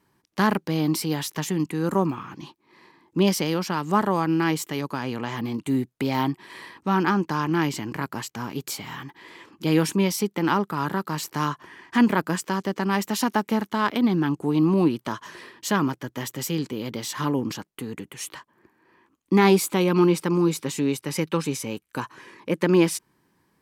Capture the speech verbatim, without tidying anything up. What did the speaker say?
Tarpeen sijasta syntyy romaani. Mies ei osaa varoa naista, joka ei ole hänen tyyppiään, vaan antaa naisen rakastaa itseään. Ja jos mies sitten alkaa rakastaa, hän rakastaa tätä naista sata kertaa enemmän kuin muita, saamatta tästä silti edes halunsa tyydytystä. Näistä ja monista muista syistä se tosiseikka, että mies